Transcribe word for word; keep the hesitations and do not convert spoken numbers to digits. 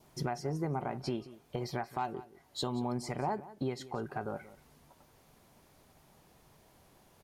Les bases de Marratxí, Es Rafal, Son Montserrat i Escolcador.